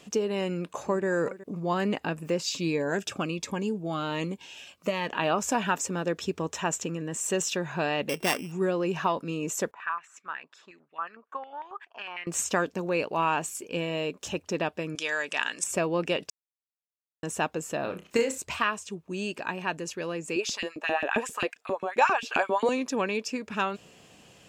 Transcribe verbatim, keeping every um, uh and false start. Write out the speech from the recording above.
did in quarter one of this year of twenty twenty-one, that I also have some other people testing in the sisterhood that really helped me surpass my Q one goal and start the weight loss. It kicked it up in gear again. So we'll get to this episode. This past week, I had this realization that I was like, oh my gosh, I'm only twenty-two pounds